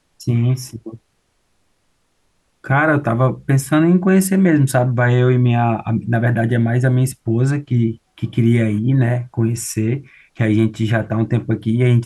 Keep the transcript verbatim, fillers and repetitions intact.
Sim, sim. Cara, eu tava pensando em conhecer mesmo, sabe? Vai eu e minha, a- na verdade é mais a minha esposa que, que queria ir, né? Conhecer, que a gente já tá um tempo aqui e a gente